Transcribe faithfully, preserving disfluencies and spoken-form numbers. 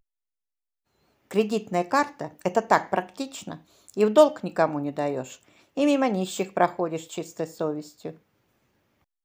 Кредитная карта – это так практично, и в долг никому не даешь, и мимо нищих проходишь чистой совестью.